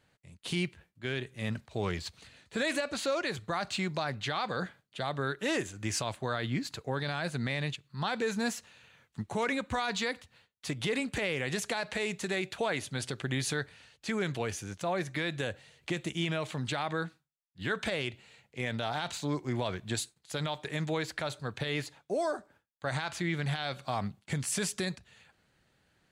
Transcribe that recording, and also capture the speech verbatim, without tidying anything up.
and keep good and poised. Today's episode is brought to you by Jobber. Jobber is the software I use to organize and manage my business, from quoting a project to getting paid. I just got paid today twice, Mister Producer, two invoices. It's always good to get the email from Jobber. You're paid, and I uh, absolutely love it. Just send off the invoice, customer pays, or perhaps you even have um, consistent